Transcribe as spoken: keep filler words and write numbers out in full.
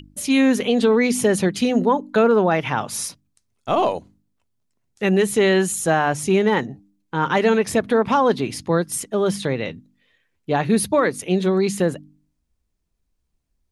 Use Angel Reese says her team won't go to the White House. Oh. And this is uh, C N N. Uh, I don't accept her apology. Sports Illustrated. Yahoo Sports. Angel Reese says